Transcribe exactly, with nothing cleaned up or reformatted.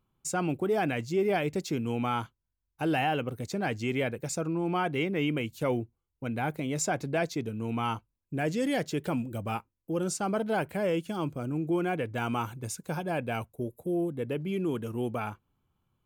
Samun kuɗi a Najeriya ita ce noma. Allah ya albarkaci Najeriya da ƙasar noma da yanayi mai kyau, wanda hakan ya sa ta dace da noma. Najeriya ce kan gaba wurin samar da kayayyakin amfanin gona da dama da suka haɗa da koko da dabino da roba.